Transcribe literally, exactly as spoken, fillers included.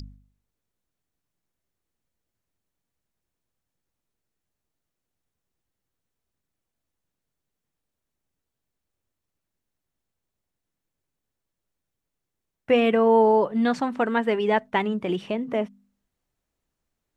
Pero no son formas de vida tan inteligentes.